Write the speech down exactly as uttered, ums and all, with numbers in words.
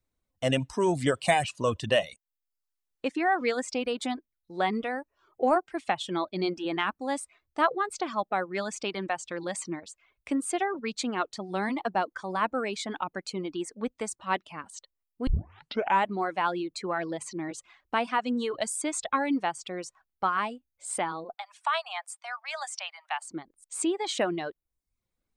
and improve your cash flow today. If you're a real estate agent, lender, or professional in Indianapolis that wants to help our real estate investor listeners, consider reaching out to learn about collaboration opportunities with this podcast. We want to add more value to our listeners by having you assist our investors buy, sell, and finance their real estate investments. See the show notes.